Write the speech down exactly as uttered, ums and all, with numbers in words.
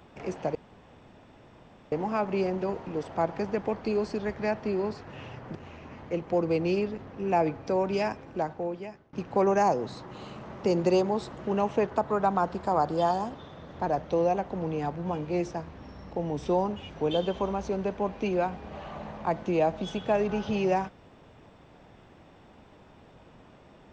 estaremos abriendo los parques deportivos y recreativos El Porvenir, La Victoria, La Joya y Colorados. Tendremos una oferta programática variada para toda la comunidad bumanguesa, como son escuelas de formación deportiva, actividad física dirigida,